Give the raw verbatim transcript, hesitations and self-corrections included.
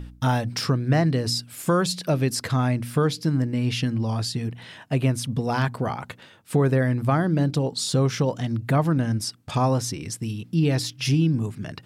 a tremendous first of its kind, first in the nation lawsuit against BlackRock for their environmental, social, and governance policies, the E S G movement.